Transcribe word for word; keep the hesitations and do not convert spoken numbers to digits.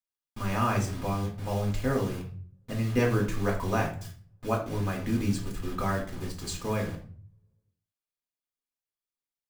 my eyes involuntarily and endeavored to recollect what were my duties with regard to this destroyer.